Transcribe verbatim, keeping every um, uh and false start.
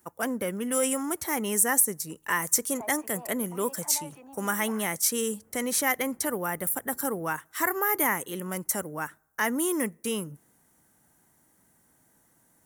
saƙon da miliyoyin mutane za su ji a cikin ɗan ƙanƙanin lokaci, kuma hanya ce ta nishaɗantarwa da faɗakarwa har ma da ilmantarwa. Aminuddin